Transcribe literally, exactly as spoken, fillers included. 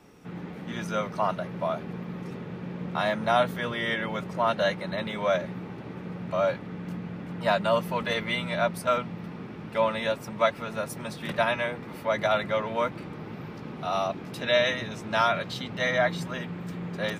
You deserve a Klondike bar. I am not affiliated with Klondike in any way. But, yeah, another full day of eating episode. Going to get some breakfast at Smith Street Diner before I gotta go to work. Uh, today is not a cheat day, actually. Today's